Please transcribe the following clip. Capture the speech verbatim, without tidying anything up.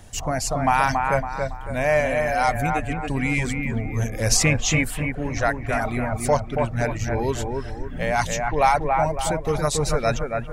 com essa marca, né, a vinda de turismo é, científico, já que tem ali um forte turismo religioso, é, articulado com outros setores da sociedade.